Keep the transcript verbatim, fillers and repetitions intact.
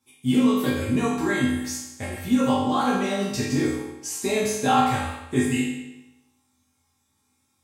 You look for the no-brainers, and if you have a lot of mailing to do, Stamps dot com is the